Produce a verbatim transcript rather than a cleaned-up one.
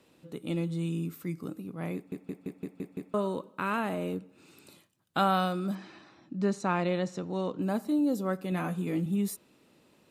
the energy frequently, right? So I um, decided, I said, well, nothing is working out here in Houston.